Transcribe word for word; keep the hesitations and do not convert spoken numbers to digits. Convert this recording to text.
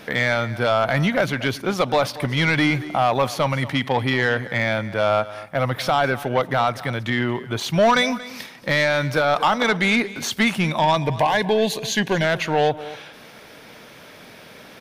And uh, and you guys are just, this is a blessed community. I uh, love so many people here, and uh, and I'm excited for what God's going to do this morning. And uh, I'm going to be speaking on the Bible's supernatural